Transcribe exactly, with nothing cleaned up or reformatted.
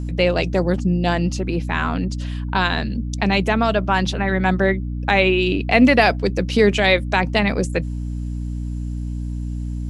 they like, there was none to be found. Um, and I demoed a bunch, and I remember I ended up with the Pure Drive. Back then it was the